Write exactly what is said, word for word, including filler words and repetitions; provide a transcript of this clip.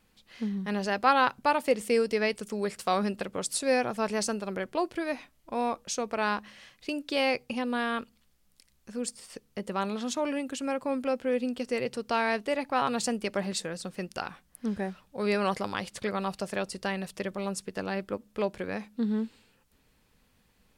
Mm-hmm. En það sagði bara, bara fyrir því út ég veit að þú vilt fá hundrað prósent svör og þá ætla ég að senda hann bara í blóðpröfu og svo bara hringi ég hérna, þú veist, þetta er vanlega svona sólurringur sem er að koma í blóðpröfu, hringi eftir eitt, tvo daga ef þetta er eitthvað, annars sendi ég bara heilsuverið svona fimm daga. Okay. Og við hefum náttúrulega mætt klukkan átta þrjátíu daginn eftir upp á Landspítala í bló, blóðpröfu. Mm-hmm.